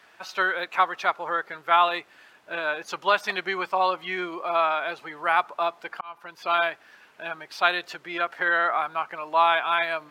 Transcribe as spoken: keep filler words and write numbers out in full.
Pastor at Calvary Chapel Hurricane Valley. Uh, it's a blessing to be with all of you uh, as we wrap up the conference. I am excited to be up here. I'm not going to lie. I am